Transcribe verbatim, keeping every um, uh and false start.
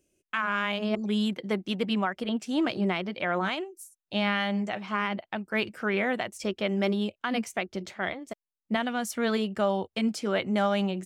I lead the B two B marketing team at United Airlines, and I've had a great career that's taken many unexpected turns. None of us really go into it knowing